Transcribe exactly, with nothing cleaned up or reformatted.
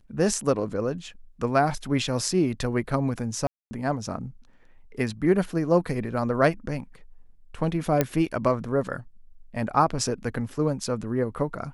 This little village, the last we shall see till we come within sight of the Amazon, is beautifully located on the right bank, twenty-five feet above the river, and opposite the confluence of the Rio Coca.